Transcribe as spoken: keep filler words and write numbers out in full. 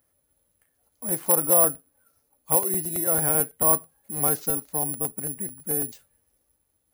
I forgot how easily I had taught myself from the printed page.